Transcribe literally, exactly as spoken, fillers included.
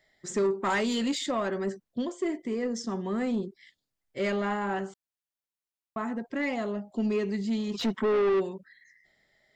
O seu pai, ele chora, mas com certeza sua mãe, ela guarda pra ela, com medo de, tipo,